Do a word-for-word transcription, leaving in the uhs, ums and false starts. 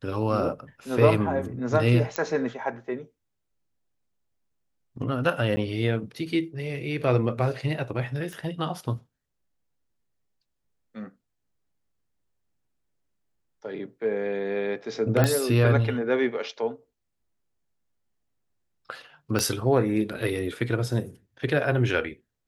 اللي هو نظام ح- فاهم ان نظام فيه هي. احساس ان في حد تاني. لا لا، يعني هي بتيجي ان هي ايه بعد ما بعد الخناقه، طب احنا ليه اتخانقنا اصلا؟ مم. طيب آه، تصدقني لو بس قلت لك ان يعني، ده بيبقى شيطان. بس اللي هو ايه، لا، يعني الفكره مثلا، الفكره انا مش غبي.